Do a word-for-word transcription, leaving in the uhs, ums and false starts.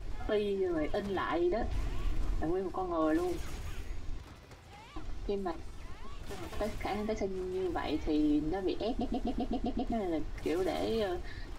y rồi in lại đó là nguyên một con người luôn. Khi mà tới khả năng tái sinh như vậy thì nó bị ép ép ép ép ép ép ép nó là kiểu để